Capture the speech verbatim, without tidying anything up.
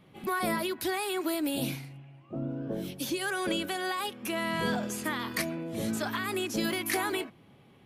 Why are you playing with me? You don't even like girls, huh? So I need you to tell me